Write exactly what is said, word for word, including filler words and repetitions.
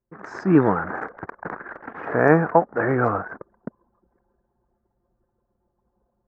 Let's see one. Okay. Oh, there he goes.